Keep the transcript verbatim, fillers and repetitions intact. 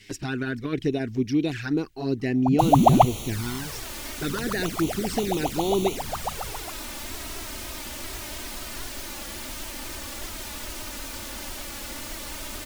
از پروردگار که در وجود همه آدمیان نهفته هست و بعد در خصوص مقام